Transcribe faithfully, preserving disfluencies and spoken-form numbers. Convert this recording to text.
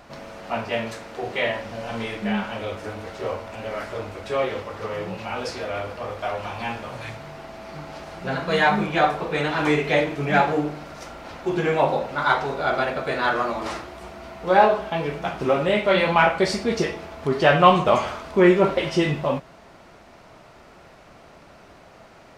pancen bukan Amerika anggal belum kerja, anggal belum kerja ya pada yang males ya orang tahu mangan toh. Dan apa ya aku iya aku kepengen Amerika itu dunia aku kudu ngopo, nah aku apa kepengen arono. Well, anggar tak delone kaya Marcus iku jek bocah nom toh, kowe iku lek jek nom.